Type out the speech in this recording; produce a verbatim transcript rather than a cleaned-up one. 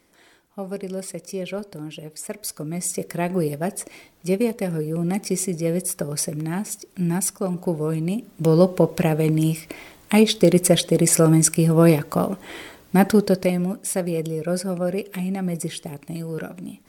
Hovorilo sa tiež o tom, že v srbskom meste Kragujevac deviateho júna tisícdeväťstoosemnásť na sklonku vojny bolo popravených aj štyridsaťštyri slovenských vojakov. Na túto tému sa viedli rozhovory aj na medzištátnej úrovni.